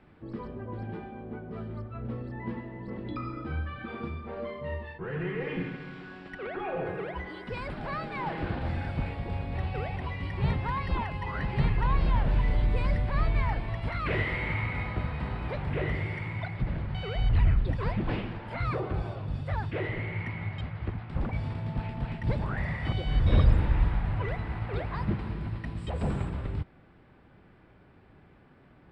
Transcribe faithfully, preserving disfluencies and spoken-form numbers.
Ready? Go! 이제 스타트! 이제 파이어! 이제 파이어! 이제 스타트!